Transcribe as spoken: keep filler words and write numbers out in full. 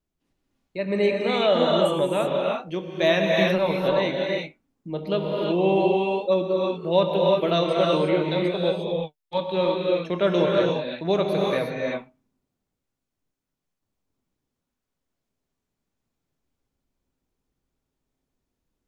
यार मैंने एक ना वो सुना था, जो पैन पिज्जा होता है ना एक, मतलब वो अ, बहुत बड़ा उसका डोरी होता है, उसका बहुत बहुत छोटा डो होता है, तो वो रख सकते हैं आप।